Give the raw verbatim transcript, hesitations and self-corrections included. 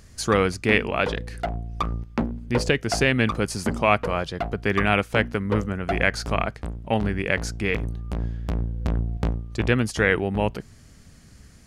Next row is gate logic. These take the same inputs as the clock logic, but they do not affect the movement of the X clock, only the X gate. To demonstrate, we'll multi-